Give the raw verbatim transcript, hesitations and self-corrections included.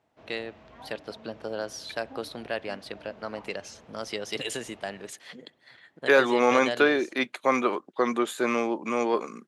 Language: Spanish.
Que ciertas plantas se acostumbrarían siempre. No, mentiras. No, sí o sí necesitan luz. No, En que sí algún es que haya momento y, luz. y cuando, cuando usted no, no,